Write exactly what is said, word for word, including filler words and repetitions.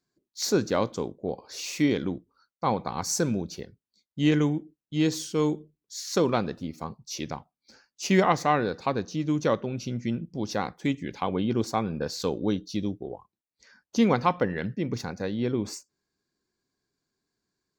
赤脚走过血路，到达圣墓前耶路耶稣受难的地方祈祷。七月二十二日，他的基督教东侵军部下推举他为耶路撒冷的首位基督国王。尽管他本人并不想在耶路